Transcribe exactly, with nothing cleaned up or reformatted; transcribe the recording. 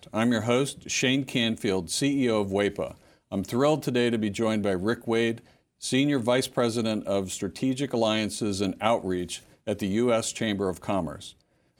I'm your host, Shane Canfield, C E O of W E P A. I'm thrilled today to be joined by Rick Wade, Senior Vice President of Strategic Alliances and Outreach at the U S Chamber of Commerce.